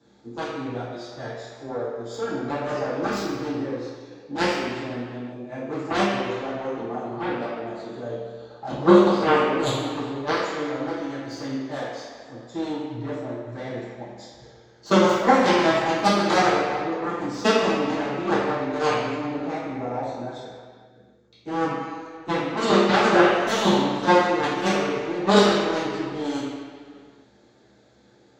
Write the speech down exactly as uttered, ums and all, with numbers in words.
in thinking about this text for the sermon, but as I listened to his message and, and, and reflected as I worked in my own heart about the message, I, I wrote the heart because we actually are looking at the same text from two different vantage points. So this morning, I come together, we're considering the idea of having God, and we're talking about all semester. And, and really, part of that theme, talking about it, we really going to be